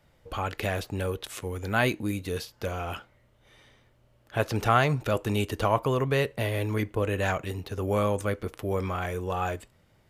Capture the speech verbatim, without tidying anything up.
Podcast notes for the night. We just uh, had some time, felt the need to talk a little bit, and we put it out into the world right before my live